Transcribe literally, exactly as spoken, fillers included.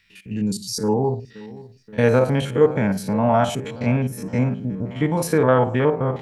de música que você ouve, é exatamente o que eu penso. Eu não acho que tem, tem... O que você vai ouvir é